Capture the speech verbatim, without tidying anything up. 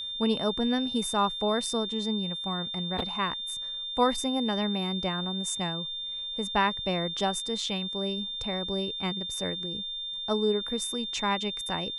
When he opened them, he saw four soldiers in uniform and red hats, forcing another man down on the snow, his back bare just as shamefully, terribly, and absurdly. A ludicrously tragic sight,